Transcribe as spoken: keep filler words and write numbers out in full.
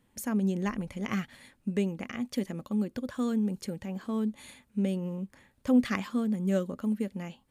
sau mình nhìn lại mình thấy là à, mình đã trở thành một con người tốt hơn, mình trưởng thành hơn, mình thông thái hơn là nhờ của công việc này.